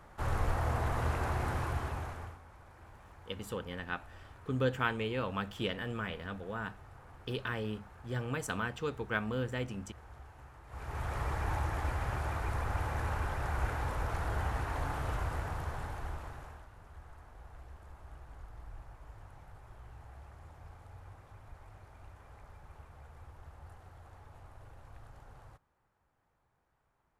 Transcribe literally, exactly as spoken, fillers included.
เอพิโซดนี้นะครับคุณเบอร์ทรานด์เมเยอร์ออกมาเขียนอันใหม่นะครับบอกว่า เอ ไอ ยังไม่สามารถช่วยโปรแกรมเมอร์ได้จริงๆ